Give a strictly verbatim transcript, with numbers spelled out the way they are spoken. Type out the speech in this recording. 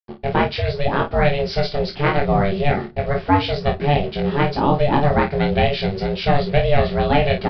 If I choose the operating systems category here, it refreshes the page and hides all the other recommendations and shows videos related to